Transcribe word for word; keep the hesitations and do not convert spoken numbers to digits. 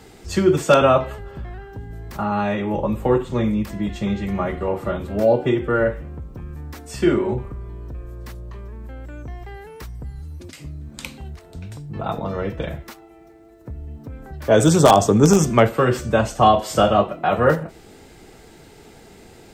To the setup, I will unfortunately need to be changing my girlfriend's wallpaper to that one right there. Guys, this is awesome. This is my first desktop setup ever.